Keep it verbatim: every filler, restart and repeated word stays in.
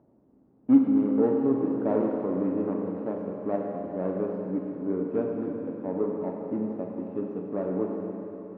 It may also discourage provision of extra supply from drivers, which will just make the problem of insufficient supply worse.